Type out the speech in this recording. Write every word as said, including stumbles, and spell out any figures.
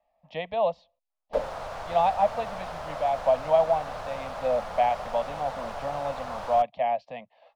Jay Billis. You know, I, I played Division three basketball. I knew I wanted to stay into basketball. Didn't know if it was journalism or broadcasting.